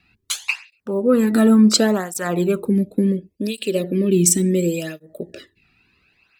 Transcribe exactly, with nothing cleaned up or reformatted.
Bw'oba oyagala omukyala azaalire kumukumu nyiikira kumuliisa mmere ya bukupa.